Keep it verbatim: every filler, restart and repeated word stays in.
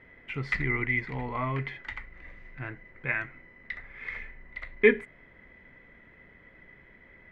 Just zero these all out, and bam. It's